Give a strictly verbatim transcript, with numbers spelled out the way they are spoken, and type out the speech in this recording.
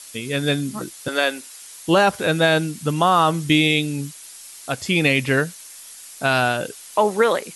and then and then left, and then the mom, being a teenager. Uh, oh, really?